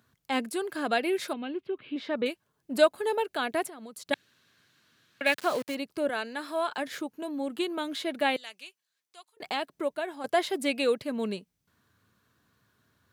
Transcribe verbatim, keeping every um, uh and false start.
একজন খাবারের সমালোচক হিসাবে, যখন আমার কাঁটা চামচটা করে রাখা অতিরিক্ত রান্না হওয়া আর শুকনো মুরগির মাংসের গায়ে লাগে, তখন এক প্রকার হতাশা জেগে ওঠে মনে।